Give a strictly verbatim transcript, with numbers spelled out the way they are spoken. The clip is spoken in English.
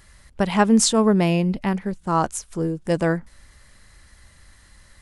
But heaven still remained, and her thoughts flew thither.